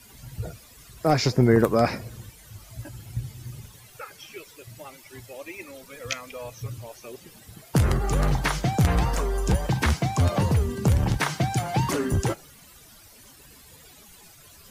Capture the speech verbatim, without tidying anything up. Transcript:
That's just the moon up there. That's just a planetary body in orbit around our, our solar system.